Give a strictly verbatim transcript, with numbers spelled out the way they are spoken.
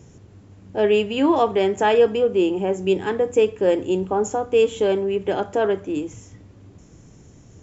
a review of the entire building has been undertaken in consultation with the authorities